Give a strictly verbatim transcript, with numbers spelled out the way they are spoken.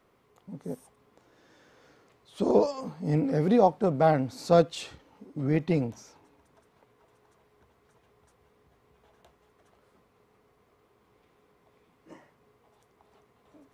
Okay. So, in every octave band such weightings